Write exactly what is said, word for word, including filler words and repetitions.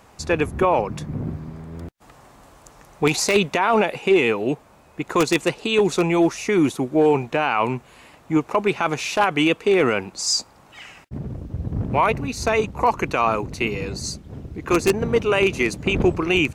instead of God. We say down at heel because if the heels on your shoes were worn down, you would probably have a shabby appearance. Why do we say crocodile tears? Because in the Middle Ages people believed